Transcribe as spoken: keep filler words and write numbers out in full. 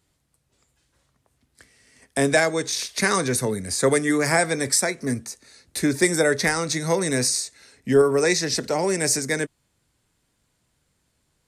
And that which challenges holiness. So when you have an excitement to things that are challenging holiness, your relationship to holiness is going to